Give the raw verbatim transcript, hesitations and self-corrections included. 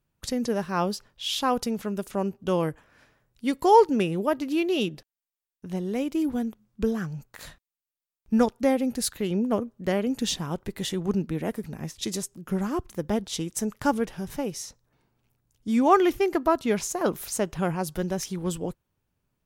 walked into the house, shouting from the front door, "You called me. What did you need?" The lady went blank. Not daring to scream, not daring to shout because she wouldn't be recognized, she just grabbed the bed sheets and covered her face. "You only think about yourself," said her husband as he was walking.